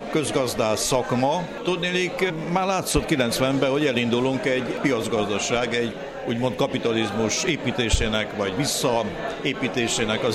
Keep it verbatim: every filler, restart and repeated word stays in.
Közgazdás szakma. Tudnélik, már látszott kilencvenben, hogy elindulunk egy piacgazdaság, egy úgymond kapitalizmus építésének, vagy visszaépítésének az